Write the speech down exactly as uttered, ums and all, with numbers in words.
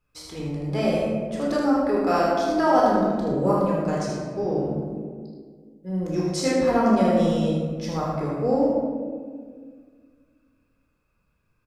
수도 있는데 초등학교가 킨더가든부터 오 학년까지 있고 음, 육, 칠, 팔 학년이 중학교고